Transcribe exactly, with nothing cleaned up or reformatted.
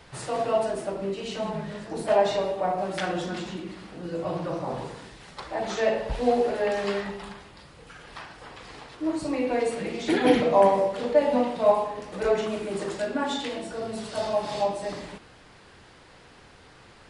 sto procent, sto pięćdziesiąt procent ustala się odpłatność w zależności od dochodu. Także tu no w sumie to jest, jeśli chodzi o kryterium, to w rodzinie pięćset czternaście zgodnie z ustawą o pomocy.